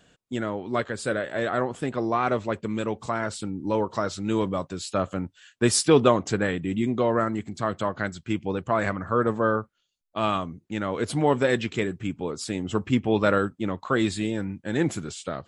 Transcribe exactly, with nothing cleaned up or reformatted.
you know, like I said, I, I don't think a lot of like the middle class and lower class knew about this stuff, and they still don't today, dude. You can go around, you can talk to all kinds of people. They probably haven't heard of her. Um, you know, it's more of the educated people, it seems, or people that are, you know, crazy and, and into this stuff.